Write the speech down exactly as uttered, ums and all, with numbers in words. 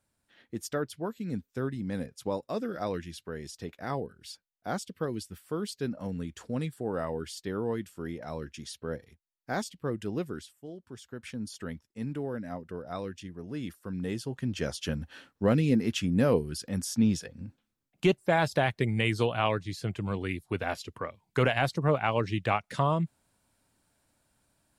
It starts working in thirty minutes, while other allergy sprays take hours. Astepro is the first and only twenty-four hour steroid-free allergy spray. Astepro delivers full prescription-strength indoor and outdoor allergy relief from nasal congestion, runny and itchy nose, and sneezing. Get fast-acting nasal allergy symptom relief with Astepro. Go to astepro allergy dot com